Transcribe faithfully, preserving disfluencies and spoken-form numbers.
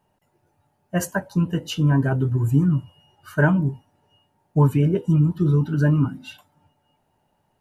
Esta quinta tinha gado bovino, frango, ovelha e muitos outros animais.